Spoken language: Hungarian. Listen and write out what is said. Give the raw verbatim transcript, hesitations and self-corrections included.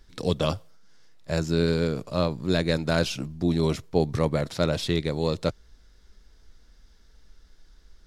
oda. Ez a legendás bunyós Bob Robert felesége volt.